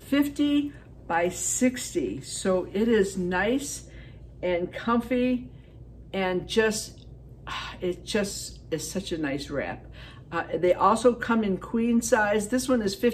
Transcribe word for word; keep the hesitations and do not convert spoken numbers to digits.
fifty by sixty. So it is nice and comfy, and just, it just is such a nice wrap. Uh, they also come in queen size. This one is fifty